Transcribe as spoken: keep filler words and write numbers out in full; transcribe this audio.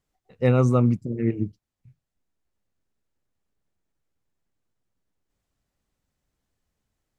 En azından bitirebildik.